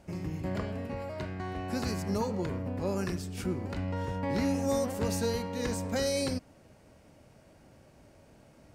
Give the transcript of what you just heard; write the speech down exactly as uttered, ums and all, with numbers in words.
'cause it's noble, oh, and it's true. You won't forsake this pain.